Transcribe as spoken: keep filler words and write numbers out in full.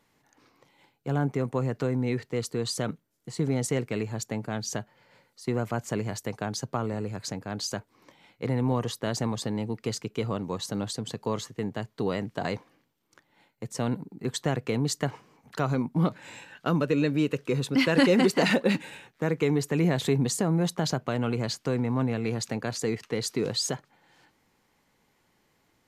Ja lantionpohja toimii yhteistyössä syvien selkälihasten kanssa, syvän vatsalihasten kanssa, pallealihaksen kanssa. Eli ne muodostaa semmoisen niin kuin keskikehon, voisi sanoa semmoisen korsetin tai tuen tai, että se on yksi tärkeimmistä, kauhean ammatillinen viitekehys, mutta tärkeimmistä, tärkeimmistä lihasryhmistä. Se on myös tasapainolihas, toimii monien lihasten kanssa yhteistyössä.